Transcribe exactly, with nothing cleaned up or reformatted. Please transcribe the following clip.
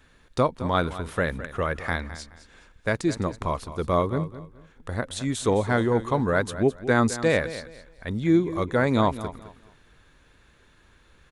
"Stop, my little friend," cried Hans. "That is not part of the bargain. Perhaps you saw how your comrades walked downstairs, and you are going after them."